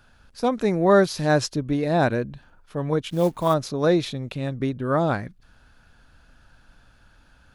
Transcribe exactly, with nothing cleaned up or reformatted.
Something worse has to be added, from which no consolation can be derived.